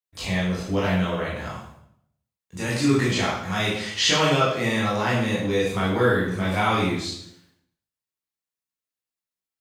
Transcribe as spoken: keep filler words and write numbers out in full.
can with what I know right now? Did I do a good job? Am I showing up in alignment with my word, with my values?